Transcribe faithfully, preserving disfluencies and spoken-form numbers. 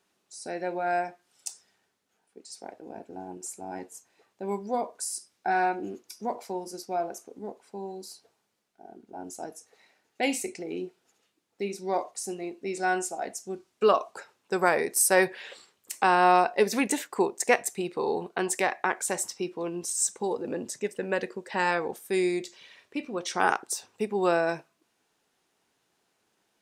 So there were, if we just write the word landslides, there were rocks, um, rockfalls as well. Let's put rockfalls, um, landslides. Basically, these rocks and the, these landslides would block the roads. So uh, it was really difficult to get to people and to get access to people and to support them and to give them medical care or food. People were trapped. People were